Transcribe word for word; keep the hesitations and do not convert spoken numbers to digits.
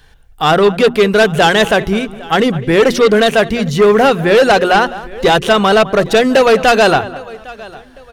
आरोग्य केंद्रात जाण्यासाठी आणि बेड शोधण्यासाठी जेवढा वेळ लागला त्याचा मला प्रचंड वैताग आला.